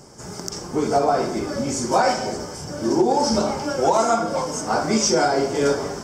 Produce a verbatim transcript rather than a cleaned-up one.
Вы давайте не зевайте, дружно, хором отвечайте.